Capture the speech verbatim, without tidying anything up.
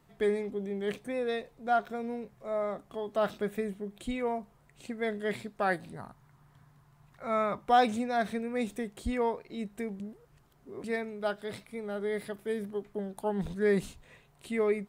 perincul din descriere. Dacă nu, uh, căutați pe Facebook Chio și veți găsi pagina. Uh, pagina se numește Chio I T B, gen dacă scrii în adresa facebook punct com slash Chio I T